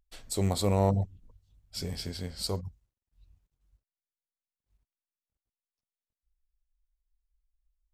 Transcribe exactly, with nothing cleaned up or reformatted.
Insomma, sono... Sì, sì, sì, so...